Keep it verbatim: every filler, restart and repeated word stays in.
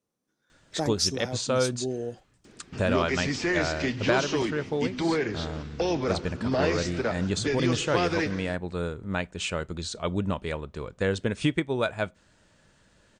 exclusive episodes that I make uh, about every three or four weeks. Um, there's been a couple already, and you're supporting the show. You're helping me able to make the show because I would not be able to do it. There's been a few people that have